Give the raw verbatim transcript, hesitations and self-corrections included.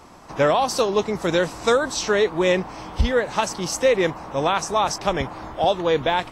They're also looking for their third straight win here at Husky Stadium, the last loss coming all the way back